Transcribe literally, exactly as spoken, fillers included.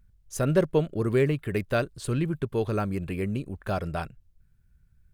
சந்தர்ப்பம் ஒருவேளை கிடைத்தால் சொல்லிவிட்டுப் போகலாம் என்று எண்ணி உட்கார்ந்தான்.